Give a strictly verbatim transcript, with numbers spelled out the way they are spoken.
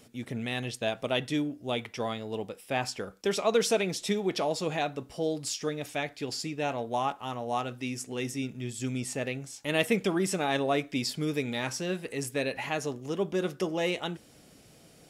you can manage that, but I do like drawing a little bit faster. There's other settings too, which also have the pulled string effect. You'll see that a lot on a lot of these lazy Nozomi settings. And I think the reason I like the smoothing massive is that it has a little bit of delay on